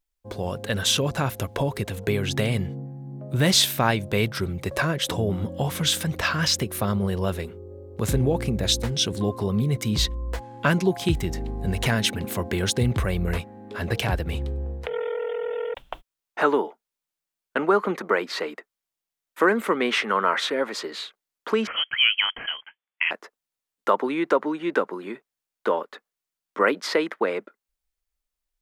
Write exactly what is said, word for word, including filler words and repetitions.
plot in a sought-after pocket of Bear's Den. This five-bedroom detached home offers fantastic family living, within walking distance of local amenities and located in the catchment for Bearsden Primary and Academy. Hello, and welcome to Brightside. For information on our services, please at w w w dot brightsideweb